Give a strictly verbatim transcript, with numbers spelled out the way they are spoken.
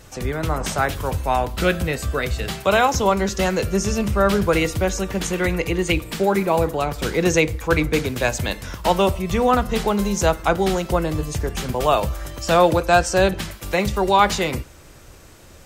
So even on the side profile, goodness gracious. But I also understand that this isn't for everybody, especially considering that it is a forty dollar blaster. It is a pretty big investment. Although if you do want to pick one of these up, I will link one in the description below. So with that said, thanks for watching.